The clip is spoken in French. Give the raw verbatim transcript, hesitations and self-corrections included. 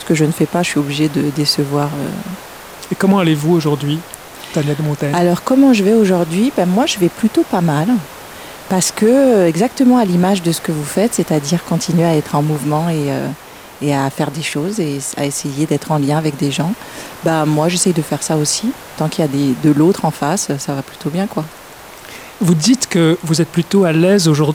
Ce que je ne fais pas, je suis obligée de décevoir. Euh... Et comment allez-vous aujourd'hui, Tania de Montaigne ? Alors, comment je vais aujourd'hui ? Ben, moi, je vais plutôt pas mal. Parce que, exactement à l'image de ce que vous faites, c'est-à-dire continuer à être en mouvement et, euh, et à faire des choses et à essayer d'être en lien avec des gens, ben, moi, j'essaye de faire ça aussi. Tant qu'il y a des, de l'autre en face, ça va plutôt bien, quoi. Vous dites que vous êtes plutôt à l'aise aujourd'hui